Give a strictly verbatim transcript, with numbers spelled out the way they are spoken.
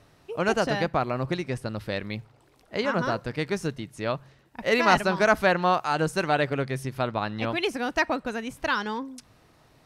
Ho notato che parlano quelli che stanno fermi. E io uh-huh. ho notato che questo tizio è, è rimasto ancora fermo ad osservare quello che si fa al bagno. E quindi secondo te è qualcosa di strano?